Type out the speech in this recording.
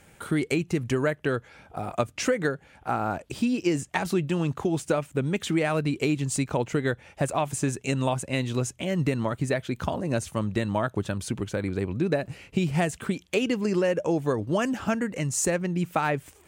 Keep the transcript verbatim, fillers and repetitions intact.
creative director uh, of Trigger. Uh, he is absolutely doing cool stuff. The mixed reality agency called Trigger has offices in Los Angeles and Denmark. He's actually calling us from Denmark, which I'm super excited he was able to do that. He has creatively led over one hundred seventy-five